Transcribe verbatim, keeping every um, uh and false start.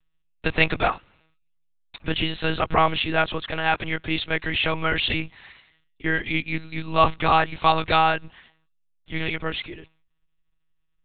to think about. But Jesus says, I promise you that's what's going to happen. You're a peacemaker. You show mercy. You're, you, you, you love God. You follow God. You're going to get persecuted.